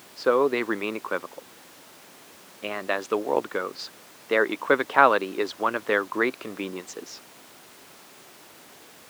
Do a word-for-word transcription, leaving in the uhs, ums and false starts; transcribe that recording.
so they remain equivocal. And as the world goes, their equivocality is one of their great conveniences.